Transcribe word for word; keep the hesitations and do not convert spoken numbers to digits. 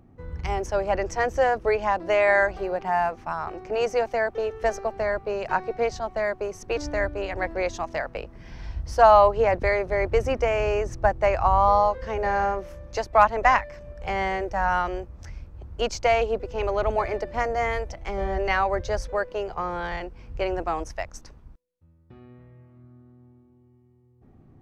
And so he had intensive rehab there. He would have um, kinesiotherapy, physical therapy, occupational therapy, speech therapy, and recreational therapy. So he had very, very busy days, but they all kind of just brought him back. And um, each day he became a little more independent, and now we're just working on getting the bones fixed.